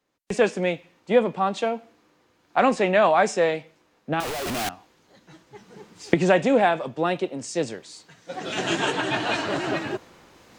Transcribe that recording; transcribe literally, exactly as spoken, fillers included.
He says to me, do you have a poncho? I don't say no, I say, not right now. Because I do have a blanket and scissors.